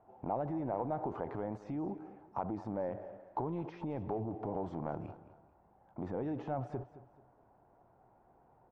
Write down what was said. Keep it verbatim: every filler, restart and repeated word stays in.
naladili na rovnakú frekvenciu, aby sme konečne Bohu porozumeli. Aby sme vedeli, čo nám chce